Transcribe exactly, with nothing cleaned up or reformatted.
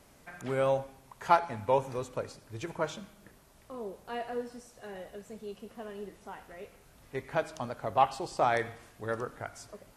will cut in both of those places. Did you have a question? Oh, I, I was just, uh, I was thinking it can cut on either side, right? It cuts on the carboxyl side wherever it cuts. Okay.